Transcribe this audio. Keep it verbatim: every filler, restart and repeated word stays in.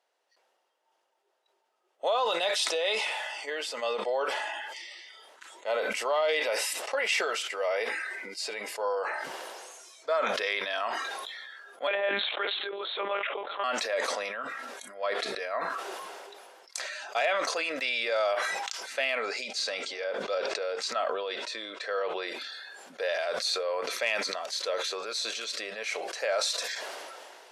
Well, the next day, here's the motherboard. Got it dried. I'm pretty sure it's dried. Been sitting for about a day now. Went ahead and spritzed it with some electrical contact cleaner and wiped it down. I haven't cleaned the uh, fan or the heat sink yet, but uh, it's not really too terribly bad, so the fan's not stuck. So this is just the initial test.